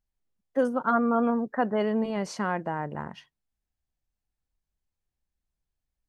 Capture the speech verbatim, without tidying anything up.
Kız Anna'nın kaderini yaşar derler.